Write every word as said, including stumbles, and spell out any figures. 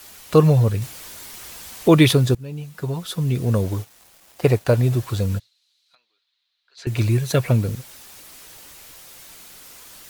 Actor महरै addition जोबनायनि गोबाव समनि उनावबो केरेक्टारनि दुखुजोंनो आंबो गोसो गिलिर जाफ्लांदोंमोन।